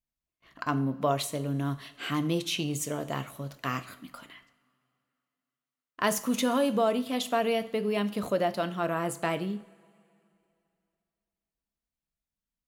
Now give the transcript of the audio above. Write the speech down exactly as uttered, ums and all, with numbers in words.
اما بارسلونا همه چیز را در خود غرق می کند. از کوچه های باریکش برایت بگویم که خودت آنها را از بری؟